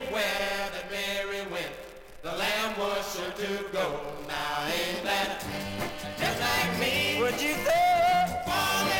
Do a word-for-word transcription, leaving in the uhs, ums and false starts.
where that Mary went, the lamb was sure to go. Now ain't that just like me? Would you say?